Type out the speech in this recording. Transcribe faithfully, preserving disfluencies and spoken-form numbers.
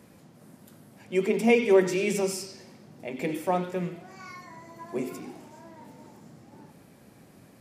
You can take your Jesus and confront them with you.